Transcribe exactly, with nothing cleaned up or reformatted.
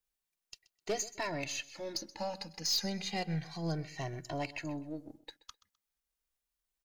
This parish forms a part of the Swineshead and Holland Fen electoral ward.